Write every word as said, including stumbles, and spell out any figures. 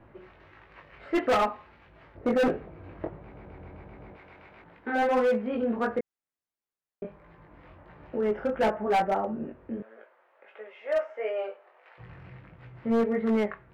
Je sais pas. C'est comme... On m'aurait dit une brosse ou les trucs là pour la barbe. Je te jure, c'est... C'est révolutionnaire.